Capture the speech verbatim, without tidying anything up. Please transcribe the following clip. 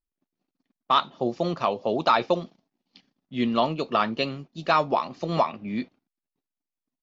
八號風球好大風，元朗玉蘭徑依家橫風橫雨